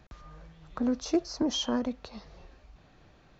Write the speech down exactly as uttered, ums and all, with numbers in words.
включить смешарики